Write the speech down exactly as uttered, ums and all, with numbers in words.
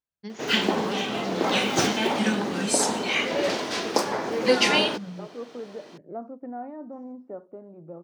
음. 한국은 열차가 들어오고 있습니다. The train L'entrepreneur- L'entrepreneuriat donne une certaine liberté.